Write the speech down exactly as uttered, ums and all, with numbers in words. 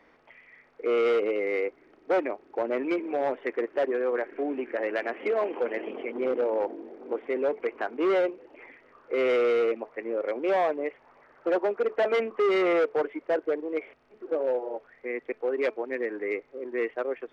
Eh, bueno, con el mismo secretario de Obras Públicas de la Nación, con el ingeniero José López también, eh, hemos tenido reuniones, pero concretamente, por citarte algún ejemplo, eh, te podría poner el de, el de Desarrollo